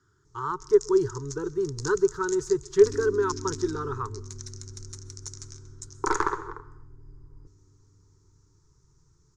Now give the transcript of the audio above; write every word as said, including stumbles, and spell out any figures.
आपके कोई हमदर्दी न दिखाने से चिढ़कर मैं आप पर चिल्ला रहा हूं।